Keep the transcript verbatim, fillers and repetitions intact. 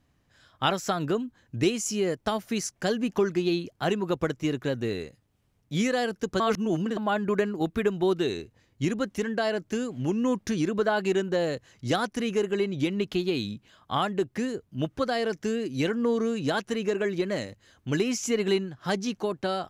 அரசாங்கம் தேசிய தாஃபீஸ் கல்விக் கொள்கையை அறிமுகப்படுத்தியிருக்கிறது. ஈராயிரத்து பதினாறாம் ஆண்டுடன் ஒப்பிடும்போது இருபத்தி இரண்டாயிரத்து முன்னூற்று இருபதாக இருந்த யாத்ரீகர்களின் எண்ணிக்கையை ஆண்டுக்கு முப்பதாயிரத்து இருநூறு யாத்ரீகர்கள் என மலேசியர்களின் ஹஜி கோட்டா